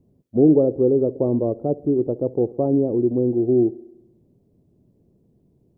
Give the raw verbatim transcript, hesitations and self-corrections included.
Mungu anatueleza kwamba wakati utakapofanya ulimwengu huu